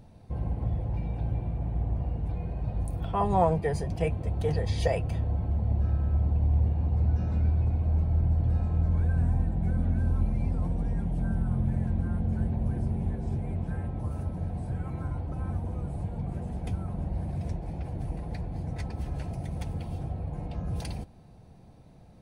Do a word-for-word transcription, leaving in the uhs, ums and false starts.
How long does it take to get a shake?